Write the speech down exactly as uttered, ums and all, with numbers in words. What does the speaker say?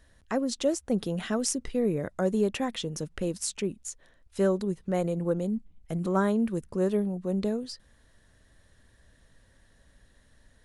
I was just thinking how superior are the attractions of paved streets, filled with men and women, and lined with glittering windows.